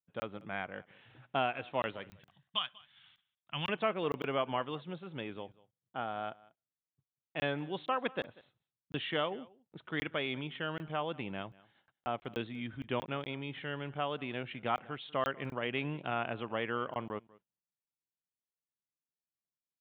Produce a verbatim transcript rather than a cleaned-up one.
doesn't matter uh, as far as I can tell. But I want to talk a little bit about Marvelous Missus Maisel. Uh, and we'll start with this. The show was created by Amy Sherman Palladino. Uh, for those of you who don't know Amy Sherman Palladino, she got her start in writing uh, as a writer on Road